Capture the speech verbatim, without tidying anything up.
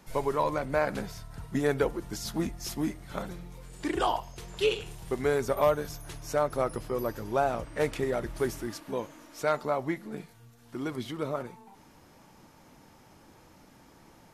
But with all that madness, we end up with the sweet, sweet honey. But man, as an artist, SoundCloud can feel like a loud and chaotic place to explore. SoundCloud Weekly delivers you the honey.